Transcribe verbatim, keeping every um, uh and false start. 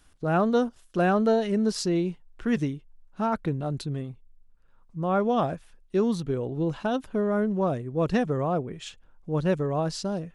Flounder, flounder in the sea, prithee, hearken unto me. My wife, Ilsebil, will have her own way, whatever I wish, whatever I say.